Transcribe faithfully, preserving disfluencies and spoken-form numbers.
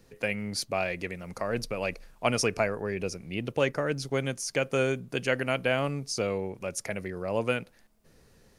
things by giving them cards, but like honestly Pirate Warrior doesn't need to play cards when it's got the the Juggernaut down, so that's kind of irrelevant.